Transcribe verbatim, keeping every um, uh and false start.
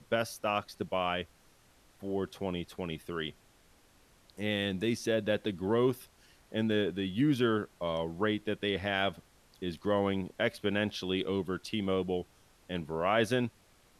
best stocks to buy for twenty twenty-three. And they said that the growth and the, the user uh, rate that they have is growing exponentially over T-Mobile and Verizon.